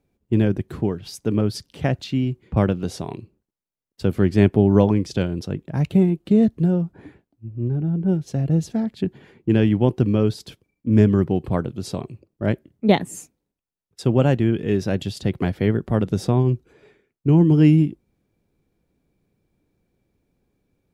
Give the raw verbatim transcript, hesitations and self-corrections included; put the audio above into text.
you know, the chorus, the most catchy part of the song. So, for example, Rolling Stones, like, I can't get no, no, no, no satisfaction. You know, you want the most memorable part of the song, right? Yes. So what I do is I just take my favorite part of the song. Normally,